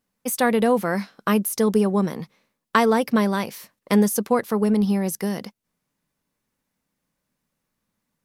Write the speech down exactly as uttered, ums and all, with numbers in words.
I started over, I'd still be a woman. I like my life, and the support for women here is good.